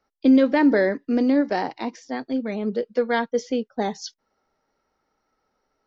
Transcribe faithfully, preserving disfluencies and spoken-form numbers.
In November, "Minerva" accidentally rammed the "Rothesay"-class.